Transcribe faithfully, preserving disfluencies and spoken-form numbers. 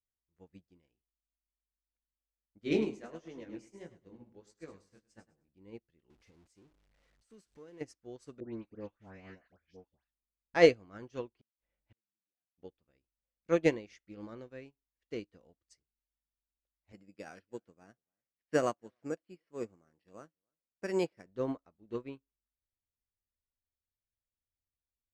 vo Vidinej. Dejiny založenia misijného domu Božského srdca vo Vidinej pri Lučenci sú spojené s pôsobením kňaza Jana Boha a jeho manželky Botovej, rodenej Špilmanovej v tejto obci. Hedviga Botová chcela po smrti svojho manžela prenechať dom a budovy